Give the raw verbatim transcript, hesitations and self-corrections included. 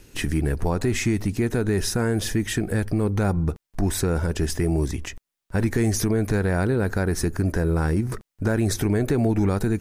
ci vine poate și eticheta de science fiction etno-dub pusă acestei muzici, adică instrumente reale la care se cântă live, dar instrumente modulate de